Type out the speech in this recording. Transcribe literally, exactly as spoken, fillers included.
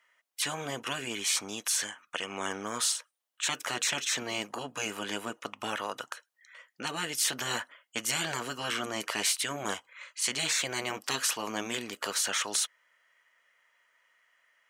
Темные брови и ресницы, прямой нос, четко очерченные губы и волевой подбородок. Добавить сюда идеально выглаженные костюмы, сидящие на нем так, словно Мельников сошел с...